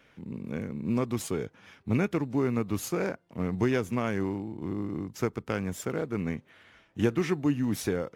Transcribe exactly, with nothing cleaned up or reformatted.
над усе. Мене турбує над усе, бо я знаю це питання зсередини. Я дуже боюся,